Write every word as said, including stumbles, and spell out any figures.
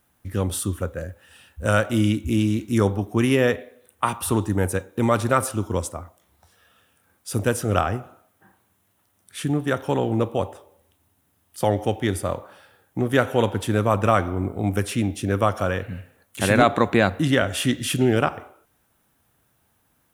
strigăm suflete. E, e, e o bucurie absolut imensă. Imaginați lucrul ăsta. Sunteți în rai și nu vii acolo un năpot sau un copil sau nu vii acolo pe cineva drag, un, un vecin, cineva care... Care era nu, apropiat. Yeah, și, și nu e în rai.